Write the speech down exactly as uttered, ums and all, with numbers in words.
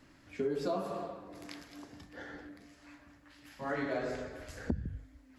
Show yourself. Where are you guys?